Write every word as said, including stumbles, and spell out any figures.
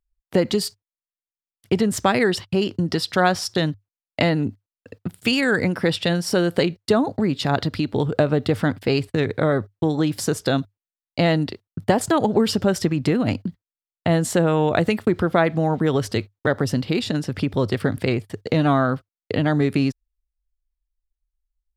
that just, it inspires hate and distrust and, and fear in Christians so that they don't reach out to people who have a different faith or, or belief system. And that's not what we're supposed to be doing. And so I think if we provide more realistic representations of people of different faith in our in our movies,